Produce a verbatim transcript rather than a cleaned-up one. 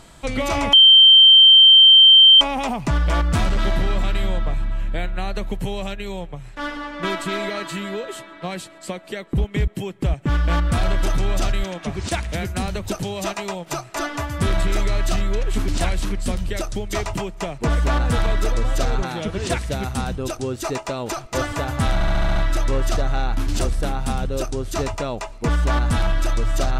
É nada com porra nenhuma. No dia de hoje, nós só quer comer puta. É nada com porra nenhuma. É nada com porra nenhuma. No dia de hoje, nós só quer comer puta. Vou sarrar do bucetão. Vou sarrar, vou sarrar, vou sarrar do bucetão. Vou sarrar, vou sarrar.